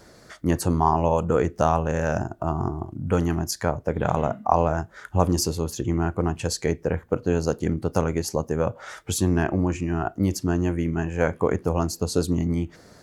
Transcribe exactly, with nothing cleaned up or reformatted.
něco málo do Itálie, do Německa a tak dále, ale hlavně se soustředíme jako na český trh, protože zatím to ta legislativa prostě neumožňuje. Nicméně víme, že jako i tohle to se změní.